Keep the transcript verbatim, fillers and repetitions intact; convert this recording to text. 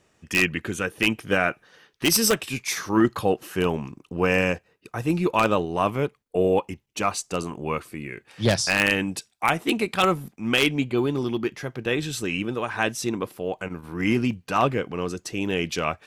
did, because I think that this is like a true cult film where I think you either love it or it just doesn't work for you. Yes. And I think it kind of made me go in a little bit trepidatiously, even though I had seen it before and really dug it when I was a teenager.